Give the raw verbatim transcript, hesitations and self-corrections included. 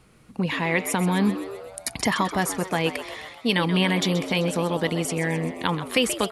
We hired someone to help us with like, you know, managing things a little bit easier and on the Facebook